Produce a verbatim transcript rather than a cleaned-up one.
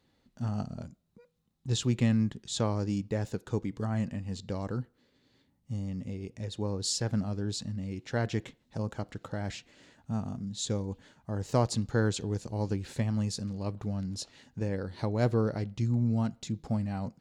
Uh, this weekend saw the death of Kobe Bryant and his daughter, in a as well as seven others in a tragic helicopter crash. Um, so our thoughts and prayers are with all the families and loved ones there. However, I do want to point out